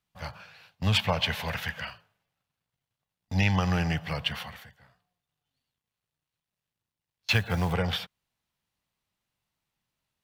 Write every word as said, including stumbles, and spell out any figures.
Da. Nu-ți place forfeca. Nimănui nu-i place forfeca. Ce că nu vrem să